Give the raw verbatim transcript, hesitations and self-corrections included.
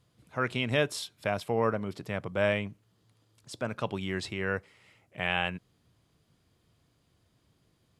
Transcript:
Hurricane hits. Fast forward, I moved to Tampa Bay. Spent a couple years here, and